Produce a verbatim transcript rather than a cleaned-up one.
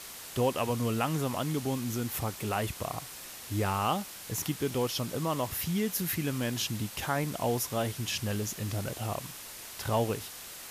dort aber nur langsam angebunden sind, vergleichbar. Ja, es gibt in Deutschland immer noch viel zu viele Menschen, die kein ausreichend schnelles Internet haben. Traurig.